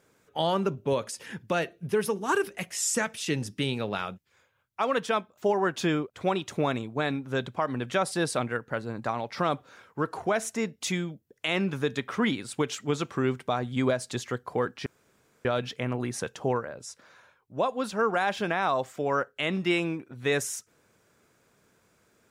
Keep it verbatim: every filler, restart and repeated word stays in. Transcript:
on the books, but there's a lot of exceptions being allowed. I want to jump forward to twenty twenty when the Department of Justice under President Donald Trump requested to end the decrees, which was approved by U S District Court Judge Annalisa Torres. What was her rationale for ending this